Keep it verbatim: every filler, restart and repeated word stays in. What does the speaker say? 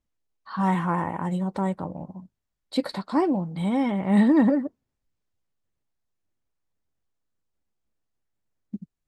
はいはい。ありがたいかも。塾高いもんね。